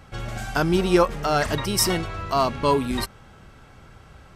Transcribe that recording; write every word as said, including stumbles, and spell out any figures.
a medio, uh, a decent uh, bow user.